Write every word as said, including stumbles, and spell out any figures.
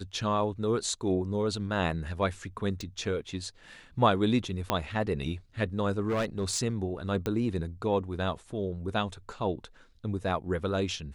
a child, nor at school, nor as a man have I frequented churches. My religion, if I had any, had neither rite nor symbol, and I believe in a God without form, without a cult, and without revelation.